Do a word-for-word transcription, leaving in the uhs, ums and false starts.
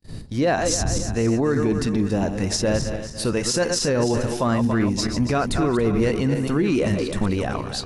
Yes, they were good to do that, they said, so they set sail with a fine breeze and got to Arabia in three and twenty hours.